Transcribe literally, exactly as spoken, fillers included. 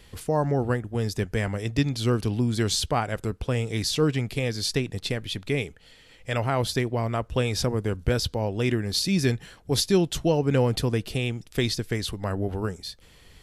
far more ranked wins than Bama and didn't deserve to lose their spot after playing a surging Kansas State in a championship game. And Ohio State, while not playing some of their best ball later in the season, was still twelve and oh until they came face-to-face with my Wolverines.